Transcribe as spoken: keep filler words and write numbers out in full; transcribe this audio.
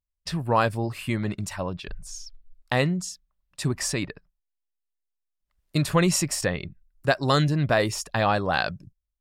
to rival human intelligence and to exceed it. In twenty sixteen, that London-based A I lab